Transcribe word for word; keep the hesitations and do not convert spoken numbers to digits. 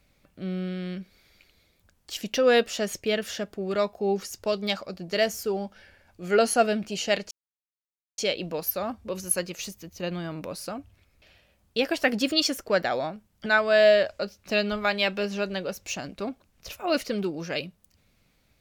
mm, ćwiczyły przez pierwsze pół roku w spodniach od dresu, w losowym t-shircie i boso, bo w zasadzie wszyscy trenują boso. I jakoś tak dziwnie się składało. Zaczynały od trenowania bez żadnego sprzętu. Trwały w tym dłużej.